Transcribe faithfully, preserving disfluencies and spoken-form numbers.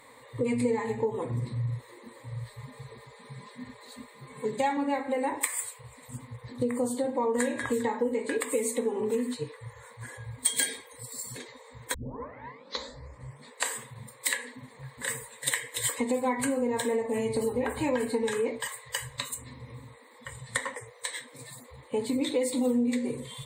घेतलेलं आहे कोमट. त्यामध्ये आपल्याला ही कस्टर्ड पावडर ही टाकून त्याची पेस्ट बनवून घ्यायची. ह्याच्या गाठी वगैरे आपल्याला काही याच्यामध्ये ठेवायच्या नाहीये. ह्याची मी पेस्ट बनवून घेते.